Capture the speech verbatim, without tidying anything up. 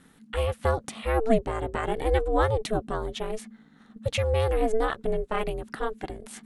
I have felt terribly bad about it and have wanted to apologize, but your manner has not been inviting of confidence.